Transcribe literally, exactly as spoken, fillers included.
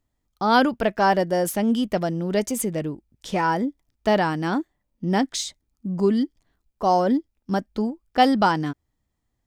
ಆರು ಪ್ರಕಾರದ ಸಂಗೀತವನ್ನು ರಚಿಸಿದರು: ಖ್ಯಾಲ್, ತರಾನಾ, ನಕ್ಶ್, ಗುಲ್, ಕೌಲ್ ಮತ್ತು ಕಲ್ಬಾನಾ.